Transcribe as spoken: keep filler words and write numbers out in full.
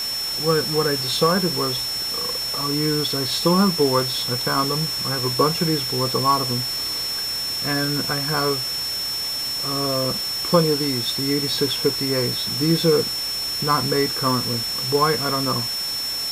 what, what I decided was uh, I'll use, I still have boards, I found them, I have a bunch of these boards, a lot of them, and I have uh, plenty of these, the eighty-six fifty A's. These are not made currently. Why? I don't know.